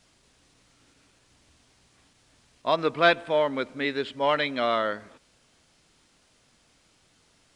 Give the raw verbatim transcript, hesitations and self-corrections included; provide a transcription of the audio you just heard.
On the platform with me this morning are